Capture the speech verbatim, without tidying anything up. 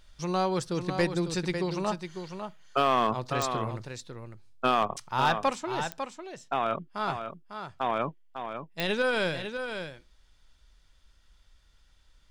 svona, veist, þú ert í beinni útsettingu og svona þá treystur honum treystur honum það er bara svoleiðis það er bara svoleiðis já já já já já já já heyrðu heyrðu